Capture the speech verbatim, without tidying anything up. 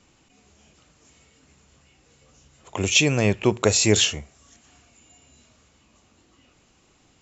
включи на ютуб кассирши